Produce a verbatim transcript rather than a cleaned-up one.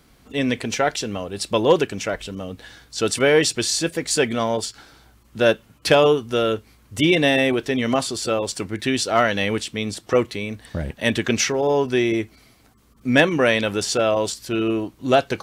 in the contraction mode. It's below the contraction mode. So it's very specific signals that tell the D N A within your muscle cells to produce R N A, which means protein, right, and to control the membrane of the cells to let the